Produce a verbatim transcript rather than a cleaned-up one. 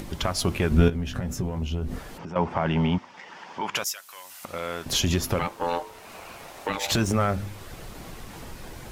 czasu, kiedy mieszkańcy Łomży zaufali mi. Wówczas jako trzydziestoletni mężczyzna